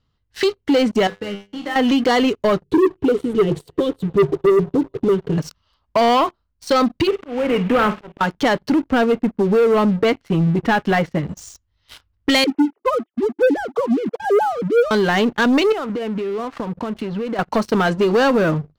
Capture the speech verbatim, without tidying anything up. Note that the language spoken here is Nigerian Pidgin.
fit place their pet either legally or through places like sports book or bookmakers, or some people wey dey do am for backyard through private people wey run betting without license. Plenty sports book wey the government allow dey online, and many of them dey run from countries where their customers dey well well.